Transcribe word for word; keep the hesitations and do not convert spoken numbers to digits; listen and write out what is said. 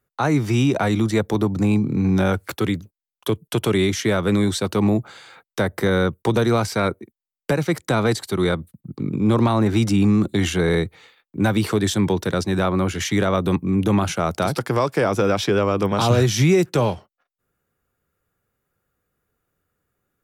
aj vy, aj ľudia podobní, ktorí to, toto riešia a venujú sa tomu, tak podarila sa perfektná vec, ktorú ja normálne vidím, že na východe som bol teraz nedávno, že šírava do, do maša a tak. To také veľké jazera šírava do maša. Ale žije to.